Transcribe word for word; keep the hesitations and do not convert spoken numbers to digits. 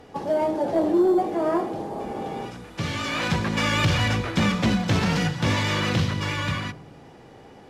แรงขอเชิญที่นี่นะคะ